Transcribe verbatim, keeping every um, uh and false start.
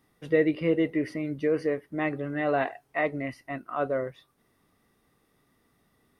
was dedicated to Saint Joseph, Magdalena, Agnes, and others.